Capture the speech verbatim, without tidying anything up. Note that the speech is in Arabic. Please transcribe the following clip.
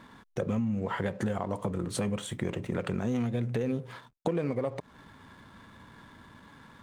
تمام، وحاجات ليها علاقة بالسايبر سيكيورتي. لكن اي مجال تاني، كل المجالات